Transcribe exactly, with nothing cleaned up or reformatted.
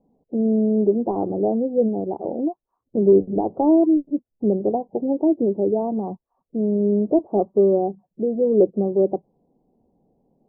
um, Vũng Tàu mà lên cái gym này là ổn đó. Vì đã có mình cũng đã cũng không có nhiều thời gian mà um, kết hợp vừa đi du lịch mà vừa tập